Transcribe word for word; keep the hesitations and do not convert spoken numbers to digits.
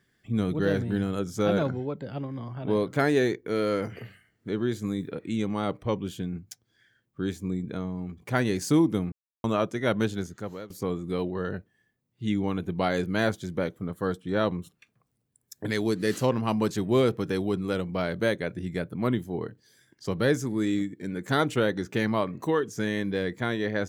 You know, what grass green on the other side. I know, but what the, I don't know. How well, Kanye, uh, they recently, uh, E M I Publishing recently, um, Kanye sued them. I don't know, I think I mentioned this a couple episodes ago where he wanted to buy his masters back from the first three albums. And they would they told him how much it was, but they wouldn't let him buy it back after he got the money for it. So basically, in the contract, it came out in court saying that Kanye has